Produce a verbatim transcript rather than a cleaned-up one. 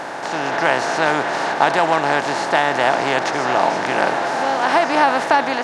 to the dress, so I don't want her to stand out here too long, you know. Well, I hope you have a fabulous